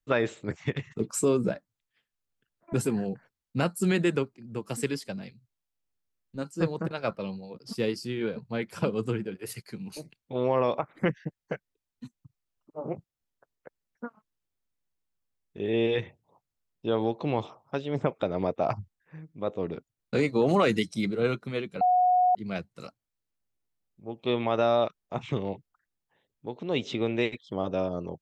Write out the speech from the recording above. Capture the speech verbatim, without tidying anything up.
剤っすね。独走剤。どうせもう、夏目で ど, どかせるしかないもん。夏目持ってなかったらもう試合終了やん。毎回踊り鳥出てくるもん。おもろ。ええー、じゃあ僕も始めようかな、また。バトル。結構おもろいデッキいろいろ組めるから、今やったら。僕まだ、あの、僕の一軍デッキまだ、あの、